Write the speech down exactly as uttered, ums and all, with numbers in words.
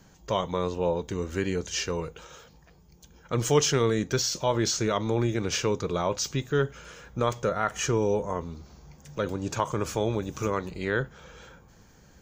thought I might as well do a video to show it. Unfortunately, this obviously I'm only going to show the loudspeaker, not the actual um like when you talk on the phone, when you put it on your ear.